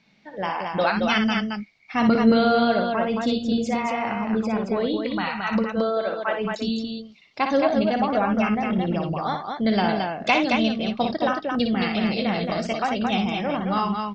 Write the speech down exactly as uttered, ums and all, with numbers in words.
là đồ ăn nhanh, hamburger rồi khoai tây chiên, pizza, không pizza quý nhưng mà hamburger rồi khoai tây chiên, các thứ những cái món đồ ăn nhanh đó là nhiều dầu mỡ, nên là cá nhân em thì em không thích lắm, nhưng mà em nghĩ là vẫn sẽ có những nhà hàng rất là ngon.